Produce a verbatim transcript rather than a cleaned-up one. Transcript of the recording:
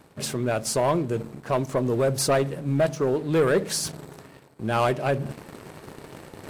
from that song that come from the website Metro Lyrics. Now, I, I,